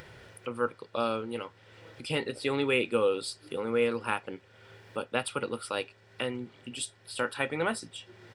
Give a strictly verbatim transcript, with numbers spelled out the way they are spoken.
a vertical, uh, you know, you can't, it's the only way it goes, the only way it'll happen, but that's what it looks like, and you just start typing the message.